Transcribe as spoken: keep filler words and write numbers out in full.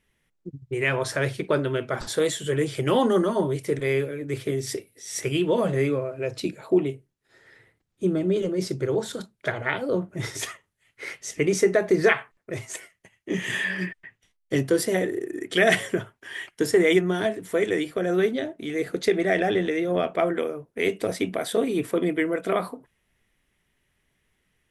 Mirá, vos sabés que cuando me pasó eso, yo le dije, no, no, no, viste, le dije, "Se- seguí vos", le digo a la chica, Juli. Y me mira y me dice, pero vos sos tarado. Vení, sentate ya. Entonces, eh, claro, entonces de ahí en más fue, le dijo a la dueña y le dijo, che, mirá, el Ale le dio a Pablo esto, así pasó y fue mi primer trabajo.